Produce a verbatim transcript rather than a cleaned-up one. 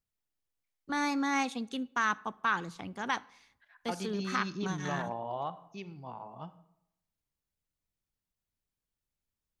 ไม่ไม่ฉันกินปลาเปล่าๆหรือฉันก็แบบไปเอาซื้อดีผักๆอิ่มมา หรออิ่มหรอ